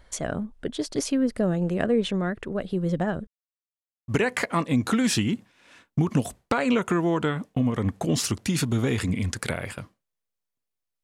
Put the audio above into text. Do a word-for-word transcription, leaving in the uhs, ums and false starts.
So, but just as he was going, the others remarked what he was about. Brek aan inclusie moet nog pijnlijker worden om er een constructieve beweging in te krijgen.